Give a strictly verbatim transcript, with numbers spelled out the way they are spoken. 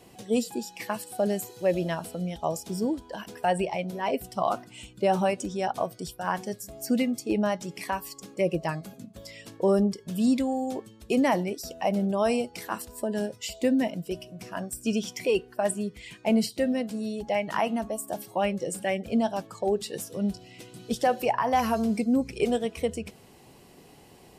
richtig kraftvolles Webinar von mir rausgesucht, quasi ein Live-Talk, der heute hier auf dich wartet zu dem Thema die Kraft der Gedanken und wie du innerlich eine neue, kraftvolle Stimme entwickeln kannst, die dich trägt, quasi eine Stimme, die dein eigener bester Freund ist, dein innerer Coach ist. Und ich glaube, wir alle haben genug innere Kritik